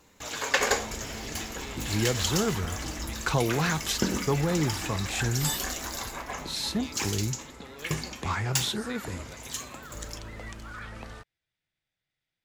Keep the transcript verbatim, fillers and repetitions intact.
The observer collapsed the wave function simply by observing.